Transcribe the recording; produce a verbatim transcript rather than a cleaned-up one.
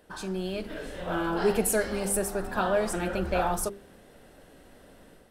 you need. Uh, we could certainly assist with colors, and I think they also